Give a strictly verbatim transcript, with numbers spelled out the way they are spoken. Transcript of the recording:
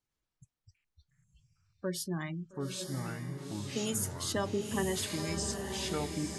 Verse nine. Verse nine. Verse These nine. shall be punished with. These shall be